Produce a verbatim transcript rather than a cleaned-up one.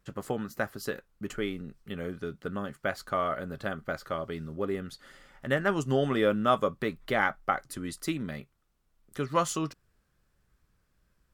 a performance deficit between, you know, the, the ninth best car and the tenth best car being the Williams. And then there was normally another big gap back to his teammate. Because Russell